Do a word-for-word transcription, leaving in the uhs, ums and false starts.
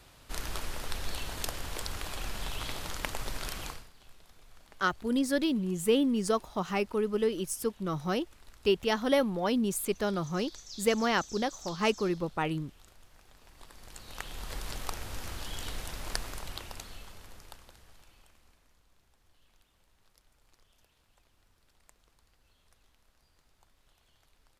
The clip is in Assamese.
আপুনি যদি নিজেই নিজক সহায় কৰিবলৈ ইচ্ছুক নহয় তেতিয়াহ'লে মই নিশ্চিত নহয় যে মই আপোনাক সহায় কৰিব পাৰিম।